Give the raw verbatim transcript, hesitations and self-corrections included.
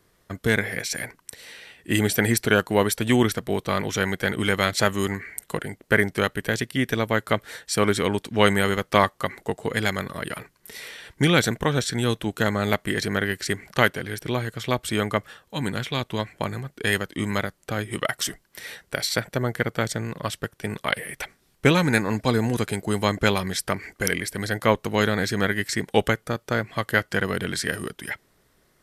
perheeseen. Ihmisten historiaa kuvaavista juurista puhutaan useimmiten ylevään sävyyn. Kodin perintöä pitäisi kiitellä, vaikka se olisi ollut voimia vievä taakka koko elämän ajan. Millaisen prosessin joutuu käymään läpi esimerkiksi taiteellisesti lahjakas lapsi, jonka ominaislaatua vanhemmat eivät ymmärrä tai hyväksy? Tässä tämänkertaisen aspektin aiheita. Pelaaminen on paljon muutakin kuin vain pelaamista. Pelillistämisen kautta voidaan esimerkiksi opettaa tai hakea terveydellisiä hyötyjä.